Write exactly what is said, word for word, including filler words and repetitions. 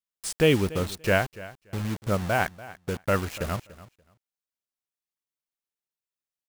"Stay with us, Jack, when you come back," said Feversham.